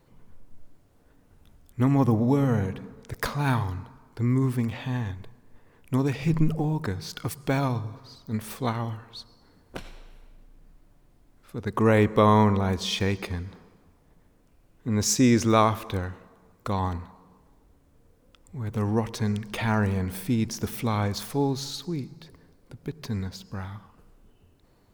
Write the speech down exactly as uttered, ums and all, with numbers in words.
No more the word, the clown, the moving hand, nor the hidden August of bells and flowers. For the grey bone lies shaken, and the sea's laughter gone, where the rotten carrion feeds the flies full sweet the bitterness brow.